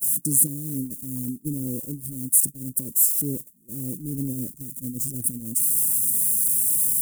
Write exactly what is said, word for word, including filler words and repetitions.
design, um, you know, enhanced benefits through our Maven Wallet platform, which is our financial